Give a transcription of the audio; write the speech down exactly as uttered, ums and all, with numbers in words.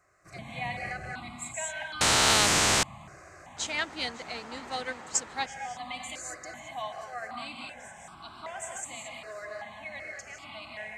championed a new voter suppression that makes it more difficult for neighbors across the state of Florida and here in the Tampa Bay area